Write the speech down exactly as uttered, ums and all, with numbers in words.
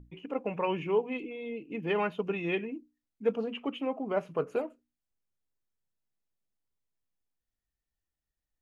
aqui para comprar o jogo e, e ver mais sobre ele. E depois a gente continua a conversa, pode ser?